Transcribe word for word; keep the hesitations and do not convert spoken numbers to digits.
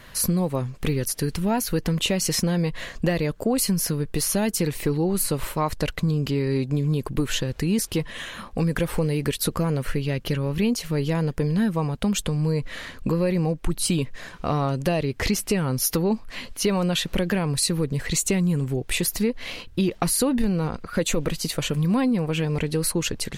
Снова приветствует вас. В этом часе с нами Дарья Косинцева, писатель, философ, автор книги «Дневник бывшей атеистки». У микрофона Игорь Цуканов и я, Кира Лаврентьева. Я напоминаю вам о том, что мы говорим о пути а, Дарьи к христианству. Тема нашей программы сегодня «Христианин в обществе». И особенно хочу обратить ваше внимание, уважаемый радиослушатель,